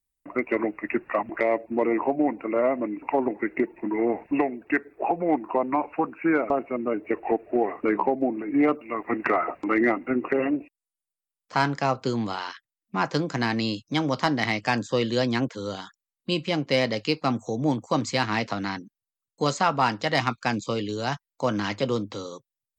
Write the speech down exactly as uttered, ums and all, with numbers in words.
ก็จะลงไปเก็บกรรมครับบ่ได้ข้อมูลแต่แล้วมันก็ลงไปเก็บพุ่นโอลงเก็บข้อมูลก่อนเนาะพ้นเสียถ้าจังได๋จะครอบครัวได้ข้อมูลละเอียดแล้วเพิ่นก็รายงานทางแขวงท่านกล่าวตืมว่ามาถึงขณะนี้ยังบ่ทันได้ให้การช่วยเหลือหยังเถือมีเพียงแต่ได้เก็บความข้อมูลความเสียหายเท่านั้นกว่าชาวบ้านจะได้รับการช่วยเหลือก็น่าจะโดนเติบ